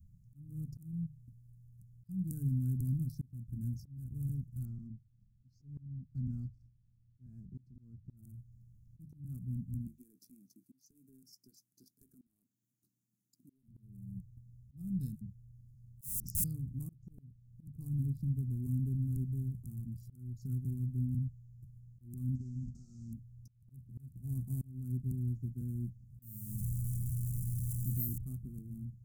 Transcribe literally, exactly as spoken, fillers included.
under a ton. Hungarian label, I'm not sure if I'm pronouncing that right. Um, you see them enough that it's worth uh, picking up when, when you get a chance. If you see this, just just pick them up. You won't go wrong. London. So lots of incarnations of the London label. Um, show several of them. The London um, F R R label is a very um, a very popular one.